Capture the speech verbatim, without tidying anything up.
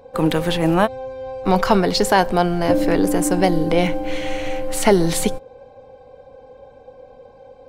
kommer til å forsvinne. Man kan vel ikke si at man føler seg så veldig selvsikker.